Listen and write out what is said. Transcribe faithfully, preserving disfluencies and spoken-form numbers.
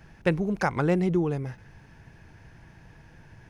เป็นผู้กำกับมาเล่นให้ดูเลยมา